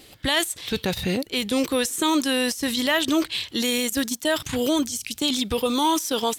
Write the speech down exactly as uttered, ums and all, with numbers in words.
place. Tout à fait. Et donc, au sein de ce village, donc, les auditeurs pourront discuter librement, se renseigner